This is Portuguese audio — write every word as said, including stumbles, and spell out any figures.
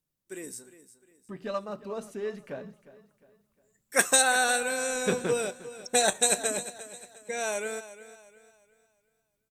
Presa. Porque ela matou a sede, cara. Caramba! Caramba!